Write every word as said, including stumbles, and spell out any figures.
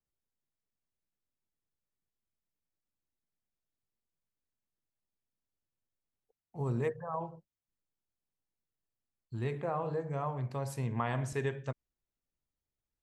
Pô, legal, legal, legal. Então, assim, Miami seria